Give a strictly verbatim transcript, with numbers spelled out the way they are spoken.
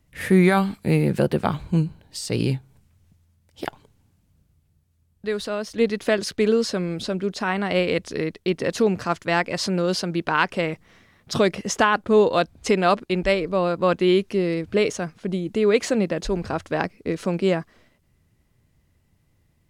høre, øh, hvad det var, hun sagde her. Det er jo så også lidt et falsk billede, som, som du tegner af, at et, et atomkraftværk er sådan noget, som vi bare kan trykke start på og tænde op en dag, hvor, hvor det ikke øh, blæser. Fordi det er jo ikke sådan, et atomkraftværk øh, fungerer.